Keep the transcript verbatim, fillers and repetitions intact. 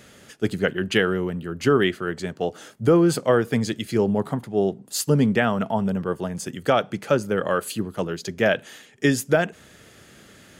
like you've got your Jeru and your Jury, for example, those are things that you feel more comfortable slimming down on the number of lands that you've got because there are fewer colors to get. Is that